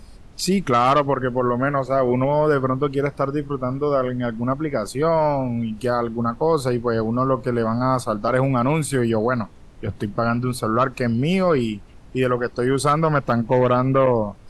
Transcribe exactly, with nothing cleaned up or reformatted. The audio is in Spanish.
Sí, claro, porque por lo menos, o sea, uno de pronto quiere estar disfrutando de al- en alguna aplicación y que alguna cosa y pues uno lo que le van a saltar es un anuncio y yo, bueno, yo estoy pagando un celular que es mío y, y de lo que estoy usando me están cobrando